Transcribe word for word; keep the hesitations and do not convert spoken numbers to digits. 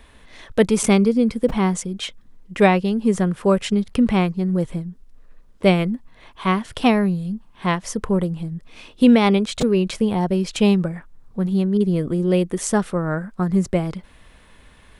but descended into the passage, dragging his unfortunate companion with him. Then, half carrying, half supporting him, he managed to reach the abbé's chamber, when he immediately laid the sufferer on his bed.